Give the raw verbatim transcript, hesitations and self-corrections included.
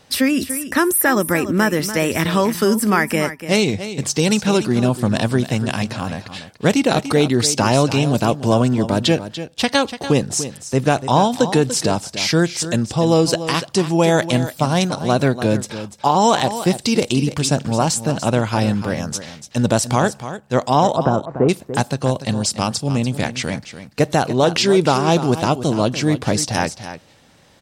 Treats. Treats. Come celebrate Mother's Day at Whole Foods Market. Hey, it's Danny Pellegrino from Everything Iconic. Ready to upgrade your style game without blowing your budget? Check out Quince. They've got all the good stuff, shirts and polos, activewear, and fine leather goods, all at fifty to eighty percent less than other high-end brands. And the best part? They're all about safe, ethical, and responsible manufacturing. Get that luxury vibe without the luxury price tag.